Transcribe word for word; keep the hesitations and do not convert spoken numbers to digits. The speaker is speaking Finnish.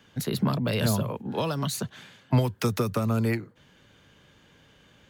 siis Marbellassa on olemassa. Mutta tota noin, niin